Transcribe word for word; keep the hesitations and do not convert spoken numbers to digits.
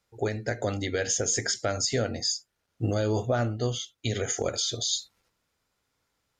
cuenta con diversas expansiones, nuevos bandos y refuerzos.